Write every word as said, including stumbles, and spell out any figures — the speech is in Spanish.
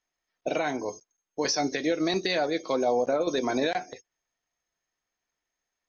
Rango, pues anteriormente había colaborado de manera esporádica.